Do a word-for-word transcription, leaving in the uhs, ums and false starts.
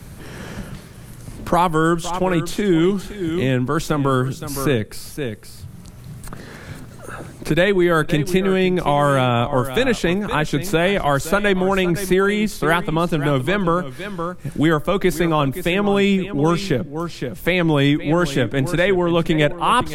Proverbs, Proverbs twenty-two, twenty-two and verse number, verse number six. six. Today we are Today continuing, we are continuing our, uh, our, or finishing, uh, finishing, I should say, I should our say, Sunday morning our Sunday series morning throughout the month of November. November. We are focusing, we are on, focusing family on family worship. worship. Family, family worship. And today we're looking at obstacles.